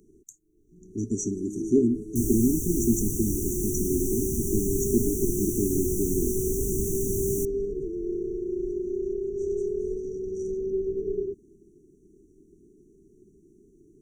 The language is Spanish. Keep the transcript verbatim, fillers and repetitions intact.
La personalización incrementa la sensación de responsabilidad hacia el mascota por parte del usuario.